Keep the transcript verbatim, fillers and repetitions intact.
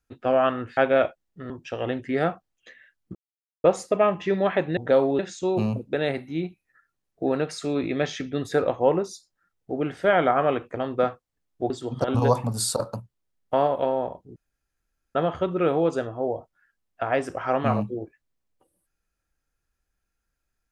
طبعا في حاجة م- شغالين فيها. بس طبعا في يوم واحد جو نفسه مم. ربنا يهديه، ونفسه يمشي بدون سرقة خالص، وبالفعل عمل الكلام ده وجوز ده اللي هو وخلف. احمد السقا. اه اه. انما خضر هو زي ما هو عايز يبقى حرامي على مم. طول.